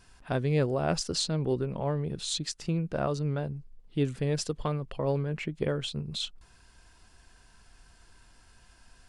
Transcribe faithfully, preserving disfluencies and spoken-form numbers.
Having at last assembled an army of sixteen thousand men, he advanced upon the parliamentary garrisons.